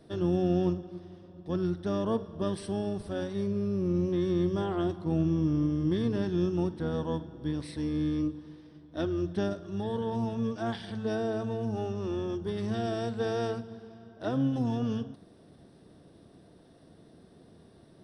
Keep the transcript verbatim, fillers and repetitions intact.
قل تربصوا فإني معكم من المتربصين أم تأمرهم أحلامهم بهذا أم هم